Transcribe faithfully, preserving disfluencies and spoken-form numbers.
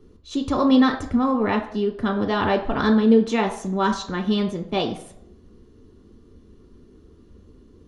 She told me not to come over after you come without I put on my new dress and washed my hands and face.